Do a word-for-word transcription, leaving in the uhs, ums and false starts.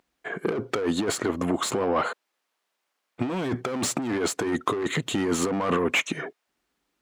Это если в двух словах. Ну и там с невестой кое-какие заморочки.